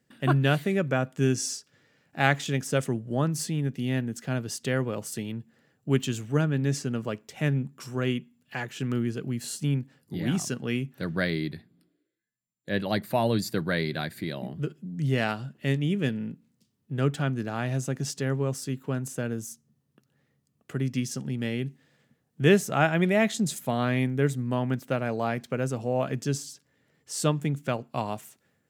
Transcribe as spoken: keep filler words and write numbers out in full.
And nothing about this action except for one scene at the end. It's kind of a stairwell scene, which is reminiscent of like ten great action movies that we've seen yeah. recently. The Raid. It like follows The Raid, I feel. The, yeah. And even No Time to Die has like a stairwell sequence that is pretty decently made. This, I, I mean, the action's fine. There's moments that I liked, but as a whole, it just, something felt off.